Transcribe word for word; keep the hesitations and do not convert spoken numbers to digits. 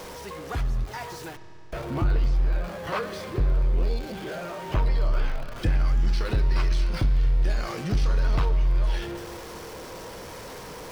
Molly, Hurst, Lean, hold me up. Down, you try that bitch. Down, you try that hoe.